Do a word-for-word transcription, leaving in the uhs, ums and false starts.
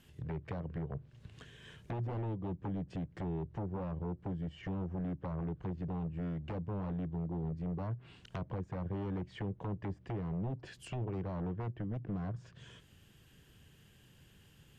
de carburant. Le dialogue politique pouvoir-opposition voulu par le président du Gabon, Ali Bongo Ondimba, après sa réélection contestée en août, s'ouvrira le vingt-huit mars.